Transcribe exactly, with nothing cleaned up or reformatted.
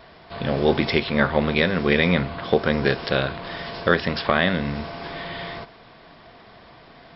you know, we'll be taking her home again and waiting and hoping that uh, everything's fine and